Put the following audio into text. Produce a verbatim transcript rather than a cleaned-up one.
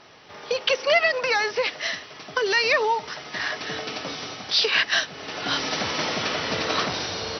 ये किसने रंग दिया इसे? अल्लाह, ये हो ये